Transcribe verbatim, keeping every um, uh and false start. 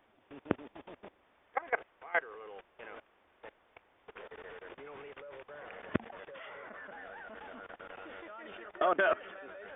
Kind of got a spider a little, you know. You don't need level ground. Oh, no.